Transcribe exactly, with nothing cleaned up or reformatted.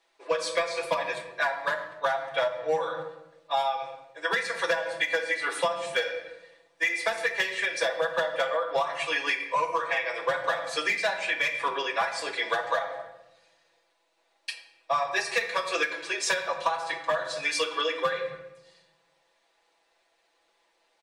what's specified as at rec rap dot org. Um, and the reason for that is because these are flush fit. The specifications at rep rap dot org will actually leave overhang on the rep wrap. So these actually make for a really nice looking rep wrap. Uh, this kit comes with a complete set of plastic parts, and these look really great.